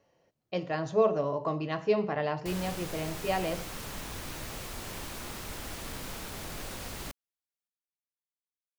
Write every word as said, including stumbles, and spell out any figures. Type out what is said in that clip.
El transbordo o combinación para las líneas diferenciales